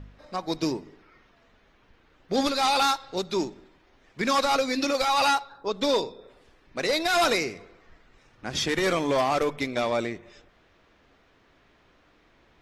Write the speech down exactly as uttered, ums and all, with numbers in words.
నాకు వద్దు. భూములు కావాలా? వద్దు. వినోదాలు విందులు కావాలా? వద్దు. మరి ఏం కావాలి? నా శరీరంలో ఆరోగ్యం కావాలి,